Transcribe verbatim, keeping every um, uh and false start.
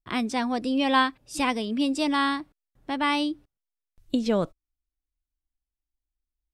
按赞或订阅啦，下个影片见啦，拜拜。以上